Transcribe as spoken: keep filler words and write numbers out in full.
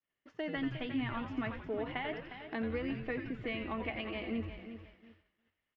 Also then taking it onto my forehead and really focusing on getting it in